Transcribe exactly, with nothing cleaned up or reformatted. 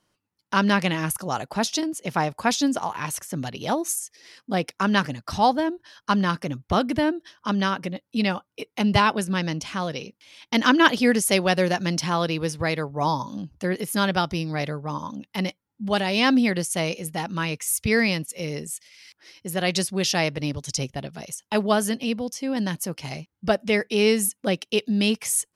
I'm not going to ask a lot of questions. If I have questions, I'll ask somebody else. Like, I'm not going to call them. I'm not going to bug them. I'm not going to, you know, it, and that was my mentality. And I'm not here to say whether that mentality was right or wrong. There, it's not about being right or wrong. And it, what I am here to say is that my experience is, is that I just wish I had been able to take that advice. I wasn't able to, and that's okay. But there is like, it makes